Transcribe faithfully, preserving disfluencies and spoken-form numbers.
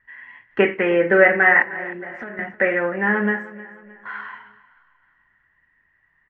que te duerma en la zona, pero nada más.